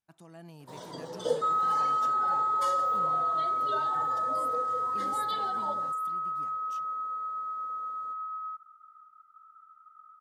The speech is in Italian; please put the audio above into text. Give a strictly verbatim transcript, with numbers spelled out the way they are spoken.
La neve che da giorni copriva la città in una cortina grigiosa e le strade in lastre di ghiaccio.